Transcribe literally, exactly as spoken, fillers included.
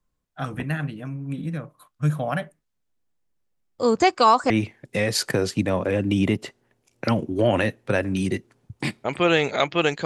Ở Việt Nam thì em nghĩ là hơi khó đấy. Ừ, thế có khả Yes, because you know I need it. I don't want it, but I need it. I'm putting I'm putting